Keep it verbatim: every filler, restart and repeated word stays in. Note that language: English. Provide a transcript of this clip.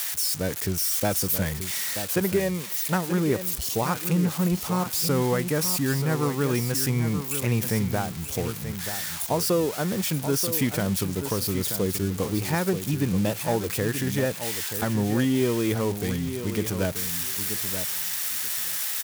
that because that's a thing. That's then again, not really a plot in HuniePop, so I guess you're never really missing anything that important. Also, I mentioned this a few times over the course of this playthrough, but we haven't even met all the characters yet. I'm really hoping we get to that.